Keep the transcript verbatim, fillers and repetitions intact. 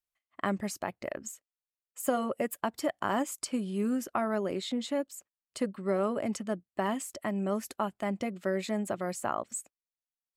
and perspectives. So it's up to us to use our relationships to grow into the best and most authentic versions of ourselves.